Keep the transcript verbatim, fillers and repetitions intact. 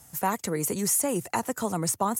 Factories that use safe, ethical, and responsible